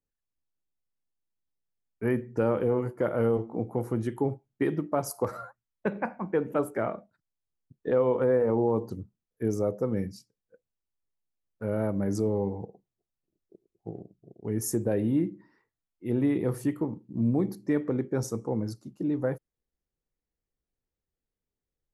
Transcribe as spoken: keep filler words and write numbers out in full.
Então, eu, eu confundi com Pedro Pascoal. Pedro Pascal. É o, é o outro, exatamente. Ah, mas o, o, o- esse daí, ele, eu fico muito tempo ali pensando, pô, mas o que que ele vai